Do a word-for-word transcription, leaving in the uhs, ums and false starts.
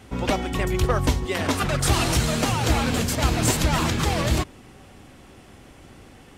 Hold up, it can't be perfect again. From the top to the bottom, the top of stop.